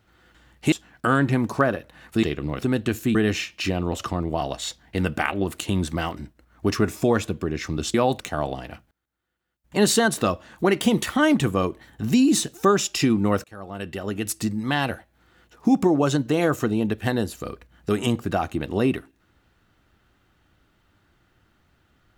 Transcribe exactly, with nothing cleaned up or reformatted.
His earned him credit for the state of North ultimate defeat British Generals Cornwallis in the Battle of Kings Mountain, which would force the British from the old Carolina. In a sense, though, when it came time to vote, these first two North Carolina delegates didn't matter. Hooper wasn't there for the independence vote, though he inked the document later.